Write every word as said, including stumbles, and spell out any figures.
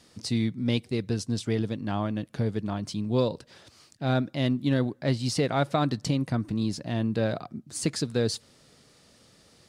to make their business relevant now in a COVID nineteen world. Um, and, you know, as you said, I founded ten companies, and uh, six of those